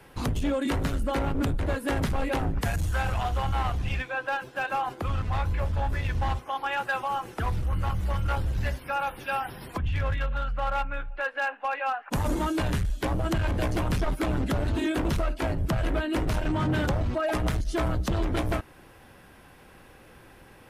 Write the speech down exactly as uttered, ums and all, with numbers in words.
Açıyor yıldızlara müptezel kaya. Sesler Adana, zirveden selam. Durmak yok omi, patlamaya devam. Yok bundan sonra ses kara filan. Uçuyor yıldızlara müptezel bayan. Harmanım, baba nerede çarşafın? Gördüğüm bu paketler benim dermanım. Hoppa yavaşça açıldı.